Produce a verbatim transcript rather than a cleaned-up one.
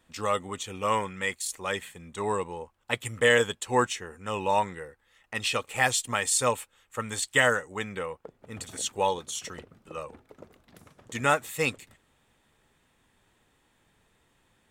drug which alone makes life endurable. I can bear the torture no longer, and shall cast myself from this garret window into the squalid street below. Do not think